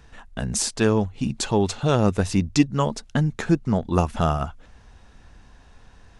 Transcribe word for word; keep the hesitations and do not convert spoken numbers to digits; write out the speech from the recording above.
and still he told her that he did not and could not love her.